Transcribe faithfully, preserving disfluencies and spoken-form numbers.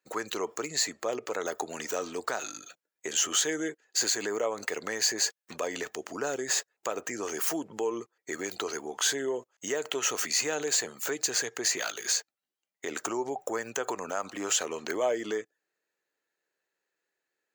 encuentro principal para la comunidad local. En su sede se celebraban kermeses, bailes populares, partidos de fútbol, eventos de boxeo y actos oficiales en fechas especiales. El club cuenta con un amplio salón de baile,